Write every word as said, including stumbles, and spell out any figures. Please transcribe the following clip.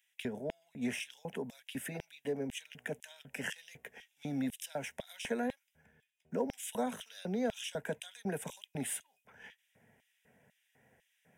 קרו ישירות או בעקיפין בידי ממשלת קטר כחלק ממבצע ההשפעה שלהם? לא מופרך להניח שהקטרים לפחות ניסו.